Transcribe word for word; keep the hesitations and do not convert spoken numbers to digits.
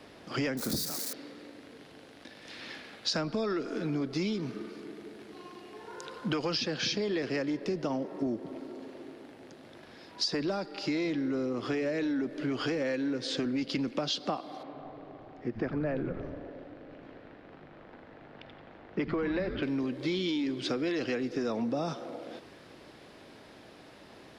Rien que ça. Saint Paul nous dit de rechercher les réalités d'en haut. C'est là qu'est le réel, le plus réel, celui qui ne passe pas, éternel. Et Coëlette nous dit, vous savez, les réalités d'en bas,